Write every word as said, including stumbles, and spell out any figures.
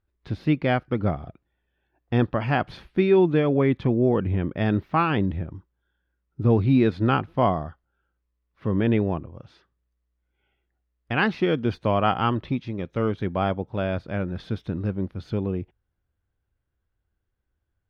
to seek after God and perhaps feel their way toward him and find him, though he is not far from any one of us. And I shared this thought. I, I'm teaching a Thursday Bible class at an assisted living facility.